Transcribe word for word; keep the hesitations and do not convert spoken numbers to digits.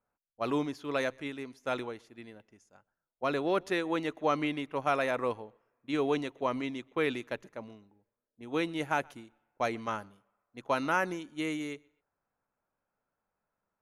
Walumi sura ya pili mstari wa ishirini na tisa. Wale wote wenye kuamini tohara ya roho ndio wenye kuamini kweli katika Mungu, ni wenye haki kwa imani. Ni kwa nani yeye